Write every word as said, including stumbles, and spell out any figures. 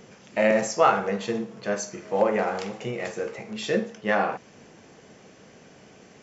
As what I mentioned just before, yeah, I'm working as a technician. Yeah.